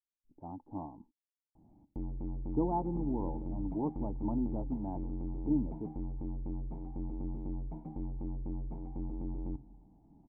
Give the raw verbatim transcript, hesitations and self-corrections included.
dot com. Go out in the world and work like money doesn't matter. Being a difference.